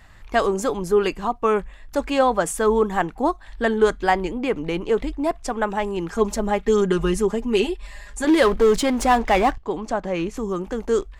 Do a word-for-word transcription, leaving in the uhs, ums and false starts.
Theo ứng dụng du lịch Hopper, Tokyo và Seoul, Hàn Quốc lần lượt là những điểm đến yêu thích nhất trong năm hai nghìn không trăm hai mươi tư đối với du khách Mỹ. Dữ liệu từ chuyên trang Kayak cũng cho thấy xu hướng tương tự.